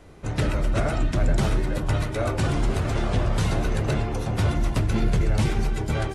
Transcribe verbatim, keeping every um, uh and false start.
Jakarta pada hari dan tanggal